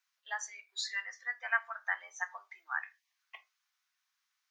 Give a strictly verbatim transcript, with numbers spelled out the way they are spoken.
Las ejecuciones frente a la fortaleza continuaron.